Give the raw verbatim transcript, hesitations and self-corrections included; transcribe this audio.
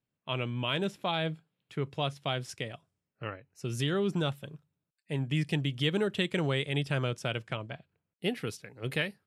on a minus five to a plus five scale. All right, so zero is nothing. And these can be given or taken away anytime outside of combat. Interesting. Okay.